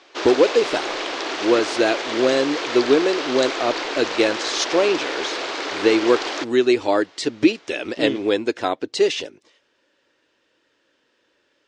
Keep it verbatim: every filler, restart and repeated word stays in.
But what they found was that when the women went up against strangers, they worked really hard to beat them and mm. win the competition.